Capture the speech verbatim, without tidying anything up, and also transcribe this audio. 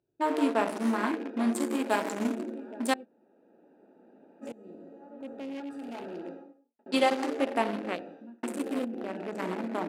दैबाज्रुमा मोनसे दैबाज्रुम जाय इराकालपेट्टानिफ्राय माखासे किल'मिटार गोजानाव दं।